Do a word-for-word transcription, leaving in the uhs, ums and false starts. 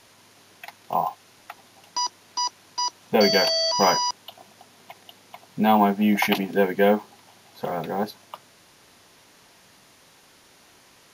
Ah. There we go. Right. Now my view should be, there we go. Sorry guys.